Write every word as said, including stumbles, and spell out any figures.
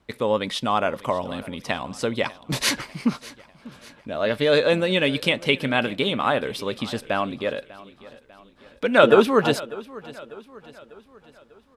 the living snot out of Karl Anthony Towns. So yeah. No, like I feel like, and you know, you can't take him out of the game either. So like he's just bound to get it. But no, those were just